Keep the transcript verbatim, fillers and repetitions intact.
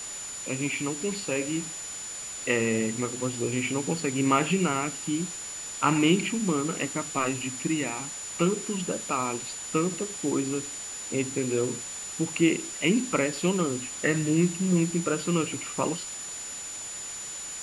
a gente não consegue, é, como é que eu posso dizer? A gente não consegue imaginar que a mente humana é capaz de criar tantos detalhes, tanta coisa, entendeu? Porque é impressionante, é muito, muito impressionante. Eu te falo